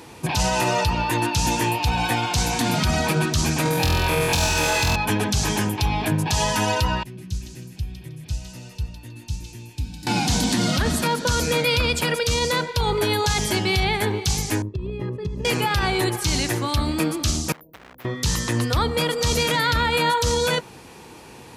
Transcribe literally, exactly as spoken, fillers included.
Номер набирая, улыбаюсь.